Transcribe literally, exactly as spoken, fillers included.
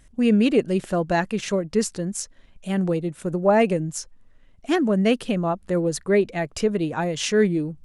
We immediately fell back a short distance and waited for the wagons. And when they came up, there was great activity, I assure you.